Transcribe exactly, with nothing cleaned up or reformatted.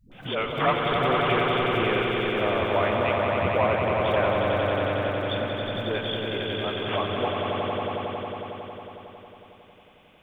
So Prophet Gorgias is uh, finding why this is unfundable.